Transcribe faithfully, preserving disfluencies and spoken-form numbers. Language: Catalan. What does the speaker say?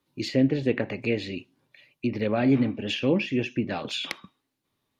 i centres de catequesi, i treballen en presons i hospitals.